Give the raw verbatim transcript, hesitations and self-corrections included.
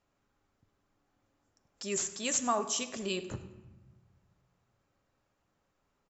кис кис молчи клип